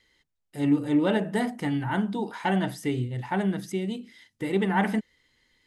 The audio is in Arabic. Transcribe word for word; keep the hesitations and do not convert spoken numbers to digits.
ال- الولد ده كان عنده حالة نفسية. الحالة النفسية دي تقريبا، عارف